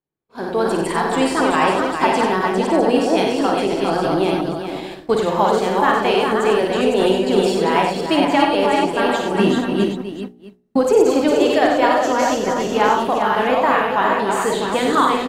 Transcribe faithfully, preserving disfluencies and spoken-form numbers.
很多警察追上来，他竟然不顾危险跳进车里面。不久后，嫌犯被附近的居民救起来，并交给警方处理。附近其中一个标志性的地标佛阿格雷大环以四十间号，